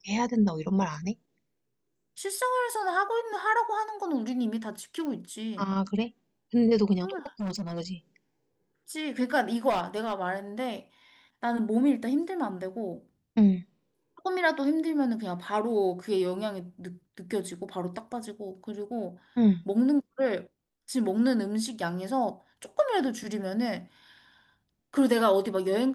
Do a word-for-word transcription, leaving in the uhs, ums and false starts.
해야 된다고 이런 말 안 해? 실생활에서는 하고 있는, 하라고 하는 건 우리는 이미 다 지키고 있지. 아, 그래? 근데도 그냥 응, 똑같은 거잖아, 그지? 그치. 그러니까 이거야. 내가 말했는데 나는 몸이 일단 힘들면 안 되고 응. 조금이라도 힘들면은 그냥 바로 그게 영향이 느, 느껴지고 바로 딱 빠지고 그리고 응. 먹는 거를 지금 먹는 음식 양에서 조금이라도 줄이면은 그리고 내가 어디 막 여행